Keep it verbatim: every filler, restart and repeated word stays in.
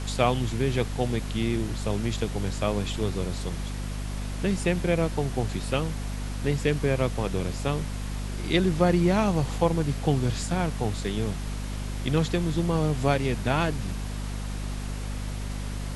Salmos, veja como é que o salmista começava as suas orações. Nem sempre era com confissão, nem sempre era com adoração. Ele variava a forma de conversar com o Senhor. E nós temos uma variedade